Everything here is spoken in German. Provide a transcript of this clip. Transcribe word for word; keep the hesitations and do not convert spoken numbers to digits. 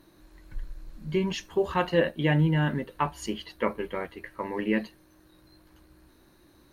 Den Spruch hatte Janina mit Absicht doppeldeutig formuliert.